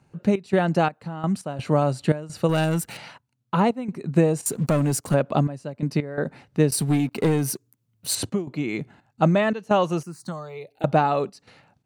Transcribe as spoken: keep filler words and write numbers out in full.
Patreon.com slash Rozdrezfalez. I think this bonus clip on my second tier this week is spooky. Amanda tells us a story about